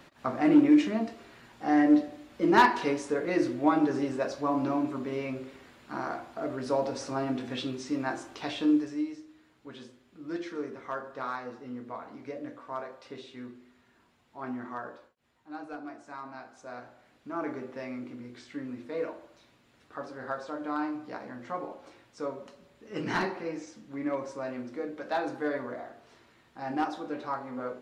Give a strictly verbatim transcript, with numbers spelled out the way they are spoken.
of any nutrient. And in that case, there is one disease that's well known for being uh, a result of selenium deficiency, and that's Keshan disease, which is literally the heart dies in your body. You get necrotic tissue on your heart. And as that might sound, that's uh, not a good thing and can be extremely fatal. If parts of your heart start dying, yeah, you're in trouble. So in that case, we know selenium is good, but that is very rare. And that's what they're talking about